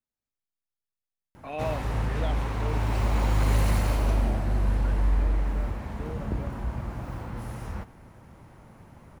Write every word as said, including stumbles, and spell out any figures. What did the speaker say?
اه بيلعب في الدوري الاسباني. طيب دورك بقى.